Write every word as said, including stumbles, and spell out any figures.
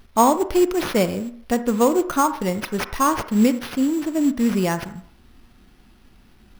All the papers say that the vote of confidence was passed amid scenes of enthusiasm.